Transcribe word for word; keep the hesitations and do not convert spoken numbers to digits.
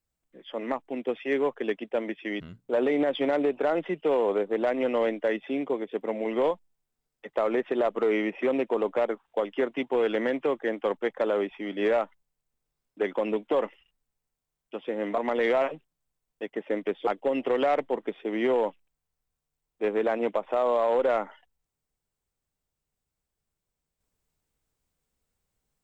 son más puntos ciegos que le quitan visibilidad. Mm. La Ley Nacional de Tránsito, desde el año noventa y cinco que se promulgó, establece la prohibición de colocar cualquier tipo de elemento que entorpezca la visibilidad del conductor. Entonces, en forma legal es que se empezó a controlar, porque se vio desde el año pasado ahora